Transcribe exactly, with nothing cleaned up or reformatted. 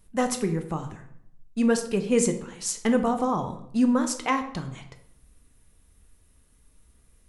That's for your father. You must get his advice, and above all, you must act on it.